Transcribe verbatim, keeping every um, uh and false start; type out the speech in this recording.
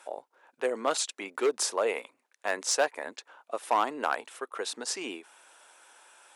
there must be good sleighing, and second, a fine night for Christmas Eve.